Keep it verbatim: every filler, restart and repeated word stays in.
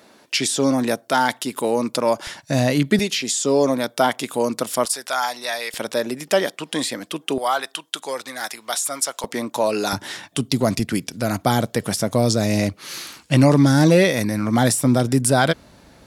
ci sono gli attacchi contro eh, il P D, ci sono gli attacchi contro Forza Italia e Fratelli d'Italia, tutto insieme, tutto uguale, tutto coordinati, abbastanza copia e incolla tutti quanti i tweet. Da una parte questa cosa è, è normale, è normale standardizzare,